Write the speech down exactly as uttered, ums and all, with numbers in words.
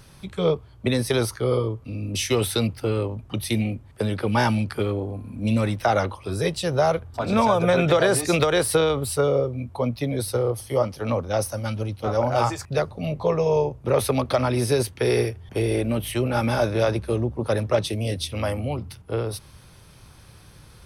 Că, bineînțeles că și eu sunt puțin, pentru că mai am încă minoritar acolo zece, dar Faceți nu, mi-mi doresc, îmi doresc să, să continui să fiu antrenor. De asta mi-am dorit totdeauna. De acum încolo vreau să mă canalizez pe, pe noțiunea mea, adică lucru care îmi place mie cel mai mult.